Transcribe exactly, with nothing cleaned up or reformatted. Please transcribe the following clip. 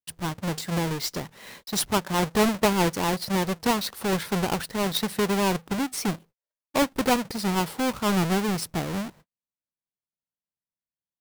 sprak met journalisten. Ze sprak haar dankbaarheid uit naar de taskforce van de Australische federale politie. Ook bedankte ze haar voorganger Marise Payne